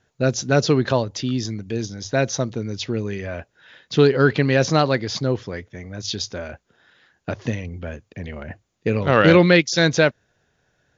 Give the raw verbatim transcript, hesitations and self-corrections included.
That's that's what we call a tease in the business. That's something that's really uh, it's really irking me. That's not like a snowflake thing. That's just a a thing. But anyway, it'll right. it'll make sense after